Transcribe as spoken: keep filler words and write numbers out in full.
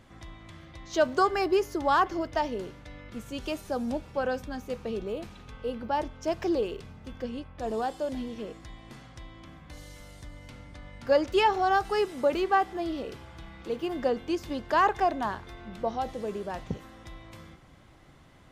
शब्दों में भी स्वाद होता है, किसी के सम्मुख परोसने से पहले एक बार चख ले कि कहीं कड़वा तो नहीं है। गलतियां होना कोई बड़ी बात नहीं है, लेकिन गलती स्वीकार करना बहुत बड़ी बात है।